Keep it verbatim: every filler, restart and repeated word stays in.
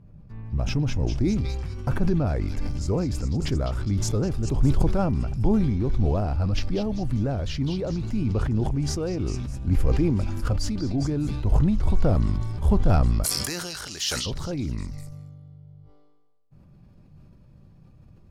משהו משמעותי? אקדמאית. זו ההזדמנות שלך להצטרף לתוכנית חותם. בואי להיות מורה המשפיעה ומובילה שינוי אמיתי בחינוך בישראל. לפרטים, חפשי בגוגל תוכנית חותם. חותם. דרך לשנות חיים.